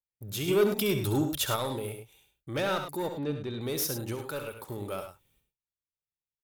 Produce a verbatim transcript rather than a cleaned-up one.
जीवन की धूप छाँव में मैं आपको अपने दिल में संजो कर रखूंगा।